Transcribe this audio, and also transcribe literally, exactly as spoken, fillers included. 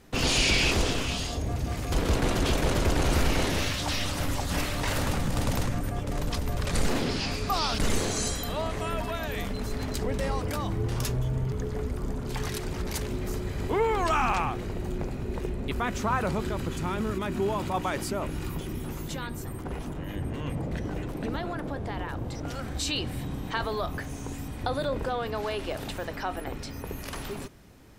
On my way! Where'd they all go? Hoorah! If I try to hook up a timer, it might go off all by itself. Johnson. Mm-hmm. You might want to put that out. Chief, have a look. A little going-away gift for the Covenant.